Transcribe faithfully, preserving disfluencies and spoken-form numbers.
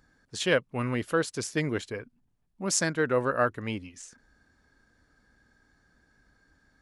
The ship, when we first distinguished it, was centered over Archimedes.